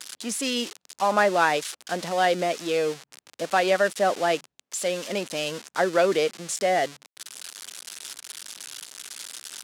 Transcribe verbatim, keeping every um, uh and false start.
You see, all my life, until I met you, if I ever felt like saying anything, I wrote it instead.